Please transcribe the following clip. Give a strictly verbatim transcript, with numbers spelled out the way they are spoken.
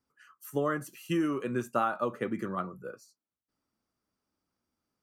Florence Pugh and just thought, okay, we can run with this.